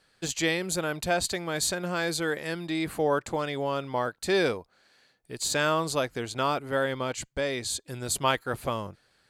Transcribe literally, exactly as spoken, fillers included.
This is James, and I'm testing my Sennheiser M D four twenty-one Mark two. It sounds like there's not very much bass in this microphone.